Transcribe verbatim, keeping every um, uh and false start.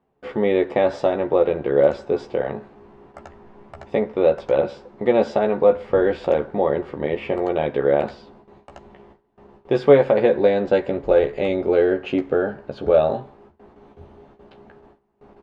For me to cast Sign of Blood and Duress this turn. I think that that's best. I'm going to Sign of Blood first, so I have more information when I Duress. This way, if I hit lands, I can play Angler cheaper as well.